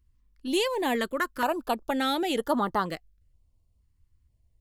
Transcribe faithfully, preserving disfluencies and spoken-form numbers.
Leave நாள்ல கூட current cut பண்ணாம இருக்க மாட்டாங்க.